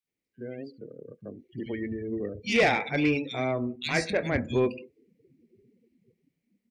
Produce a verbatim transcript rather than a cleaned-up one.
experience or from people you knew? Or? Yeah, I mean, um, I kept my book